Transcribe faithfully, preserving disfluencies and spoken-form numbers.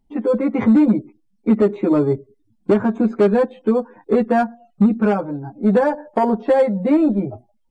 Значит, вот этих денег этот человек. Я хочу сказать, что это неправильно. И да, получает деньги